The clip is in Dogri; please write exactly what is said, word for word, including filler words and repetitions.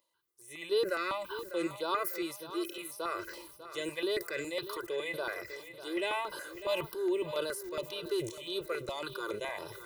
जिले दा पंजाह फीसदी हिस्सा जंगलें कन्नै खटोए दा ऐ जेह्ड़ा भरपूर बनस्पति ते जीव प्रदान करदा ऐ।